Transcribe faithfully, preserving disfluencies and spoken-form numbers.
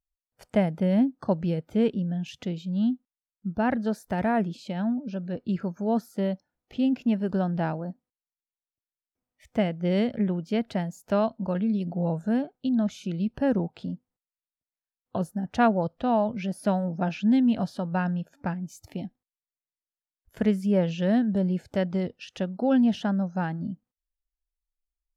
Wtedy kobiety i mężczyźni bardzo starali się, żeby ich włosy pięknie wyglądały. Wtedy ludzie często golili głowy i nosili peruki. Oznaczało to, że są ważnymi osobami w państwie. Fryzjerzy byli wtedy szczególnie szanowani.